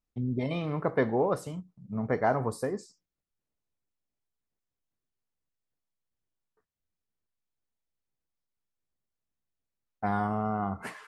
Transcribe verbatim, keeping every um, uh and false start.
Ninguém nunca pegou assim? Não pegaram vocês? Ah.